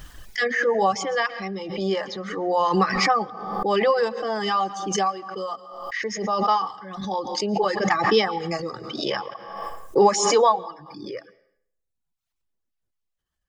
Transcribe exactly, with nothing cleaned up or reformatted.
但是我现在还没毕业，就是我马上，我六月份要提交一个实习报告，然后经过一个答辩，我应该就能毕业了。我希望我能毕业。